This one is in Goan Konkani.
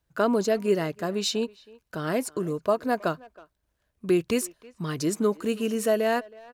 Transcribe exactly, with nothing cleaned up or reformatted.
म्हाका म्हज्या गिरायकाविशीं कांयच उलोवपाक नाका. बेठीच म्हाजीच नोकरी गेली जाल्यार?